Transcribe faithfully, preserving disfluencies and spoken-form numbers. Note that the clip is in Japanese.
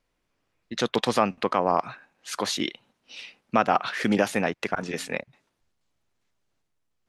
ちょっと登山とかは少しまだ踏み出せないって感じですね。